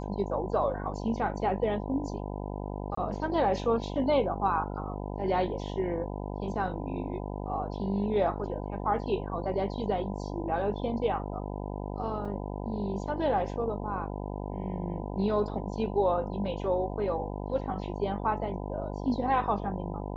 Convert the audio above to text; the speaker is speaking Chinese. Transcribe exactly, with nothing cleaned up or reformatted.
出去走走，然后欣赏一下自然风景。呃，相对来说，室内的话，呃，大家也是偏向于呃听音乐或者开 party， 然后大家聚在一起聊聊天这样的。呃，你相对来说的话，嗯，你有统计过你每周会有多长时间花在你的兴趣爱好上面吗？